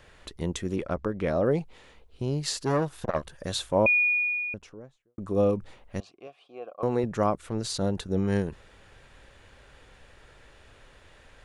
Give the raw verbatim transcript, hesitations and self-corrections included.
into the upper gallery, he still felt as far from the terrestrial globe as if he had only dropped from the sun to the moon.